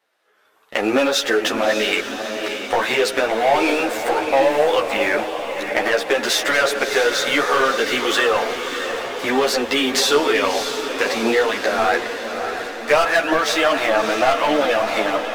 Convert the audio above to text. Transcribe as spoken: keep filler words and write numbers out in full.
and minister to my need. For he has been longing for all of you and has been distressed because you heard that he was ill. He was indeed so ill that he nearly died. God had mercy on him, and not only on him,